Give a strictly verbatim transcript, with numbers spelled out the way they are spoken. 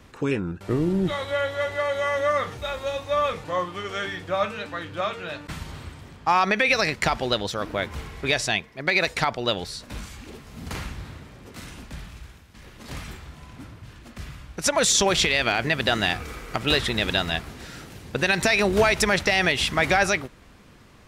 Quinn. Ooh. Go, go, go, go, go, go! Stop, stop, stop! Bro, look at that, he's dodging it, bro, he's dodging it. Uh, maybe I get like a couple levels real quick. What are you guys saying? Maybe I get a couple levels. That's the most soy shit ever. I've never done that. I've literally never done that. But then I'm taking way too much damage. My guy's like